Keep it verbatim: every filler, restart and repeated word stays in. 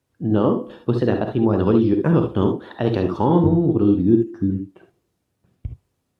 Nantes possède un patrimoine religieux important avec un grand nombre de lieux de culte.